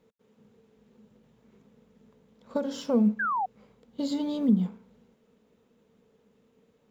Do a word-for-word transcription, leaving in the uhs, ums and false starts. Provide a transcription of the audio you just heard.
хорошо извини меня